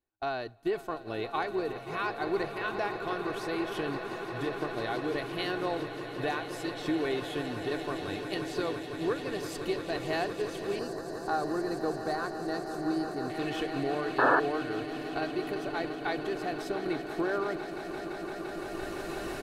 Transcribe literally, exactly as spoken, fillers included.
uh, differently, I would have I would have had that conversation differently. I would have handled that situation differently. And so we're going to skip ahead this week. Uh, we're going to go back next week and finish it more in order uh, because I've, I've just had so many prayer